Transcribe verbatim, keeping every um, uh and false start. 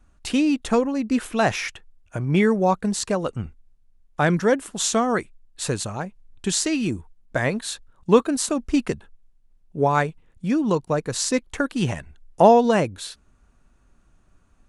T totally defleshed, a mere walking skeleton. "I'm dreadful sorry," says I, "to see you, Banks, looking so peaked. Why, you look like a sick turkey hen, all legs."